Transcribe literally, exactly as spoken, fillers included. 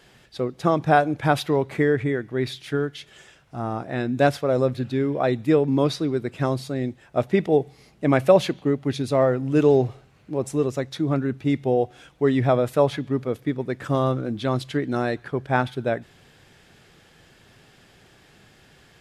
So Tom Patton, pastoral care here at Grace Church, uh, and that's what I love to do. I deal mostly with the counseling of people in my fellowship group, which is our little, well, it's little, it's like two hundred people, where you have a fellowship group of people that come, and John Street and I co-pastor that.